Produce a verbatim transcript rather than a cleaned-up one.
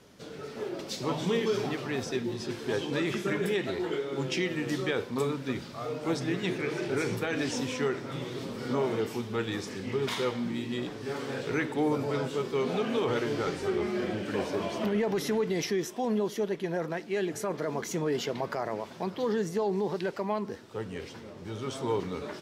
Вот мы в Днепре семьдесят пять на их примере учили ребят молодых. После них рождались еще новые футболисты. Был там и Рыкун, был потом, ну много ребят было в Днепре семьдесят пять. Ну я бы сегодня еще и вспомнил все-таки, наверное, и Александра Максимовича Макарова. Он тоже сделал много для команды? Конечно, безусловно.